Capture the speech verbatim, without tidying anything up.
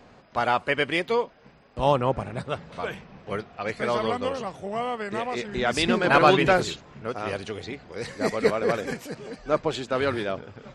¿Para Pepe Prieto? No, no, para nada. Vale. Pues habéis quedado los dos. De la jugada de Navas y, y, y a mí no me Navas preguntas... No, te ah. habías dicho que sí. Joder. Ya, bueno, vale, vale. No es por si te había olvidado.